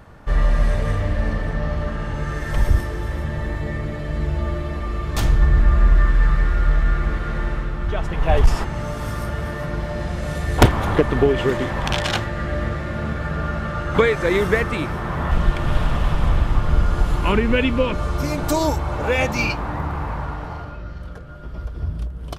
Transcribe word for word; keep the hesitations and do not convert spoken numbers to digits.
Just in case. Get the boys ready. Boys, are you ready? Are you ready, boss? Team two, ready.